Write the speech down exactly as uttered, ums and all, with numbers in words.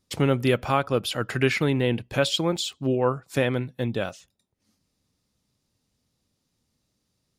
of the apocalypse are traditionally named pestilence, war, famine, and death.